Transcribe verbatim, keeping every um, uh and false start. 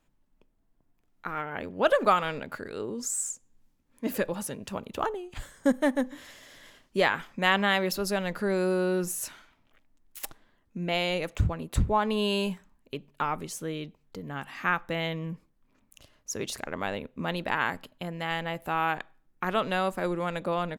I would have gone on a cruise if it wasn't twenty twenty. Yeah, Matt and I, we were supposed to go on a cruise May of twenty twenty. It obviously did not happen. So we just got our money, money back. And then I thought, I don't know if I would want to go on a